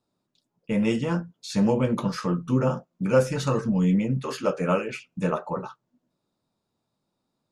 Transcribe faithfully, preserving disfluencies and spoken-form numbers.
En ella se mueven con soltura gracias a los movimientos laterales de la cola.